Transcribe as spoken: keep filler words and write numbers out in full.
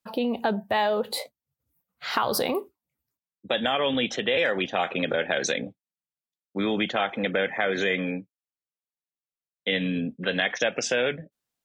talking about housing. But not only today are we talking about housing. We will be talking about housing in the next episode